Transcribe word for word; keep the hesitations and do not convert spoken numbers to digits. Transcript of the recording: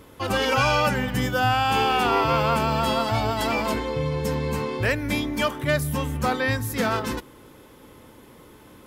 Poder olvidar de niño Jesús Valencia.